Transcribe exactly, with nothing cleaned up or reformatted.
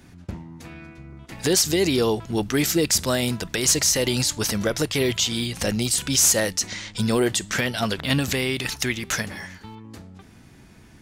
This video will briefly explain the basic settings within Replicator G that needs to be set in order to print on the Innovate three D printer.